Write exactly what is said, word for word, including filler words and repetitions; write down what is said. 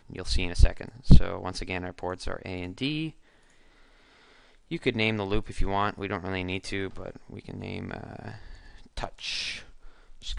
You'll see in a second. So once again, our ports are A and D. You could name the loop if you want. We don't really need to, but we can name uh, touch.